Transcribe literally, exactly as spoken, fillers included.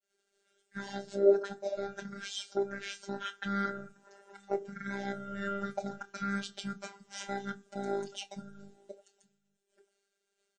Ihr Worte konnte ich zwar nicht verstehen, aber Ihre Mimik und Gestik war verrückbar als genug.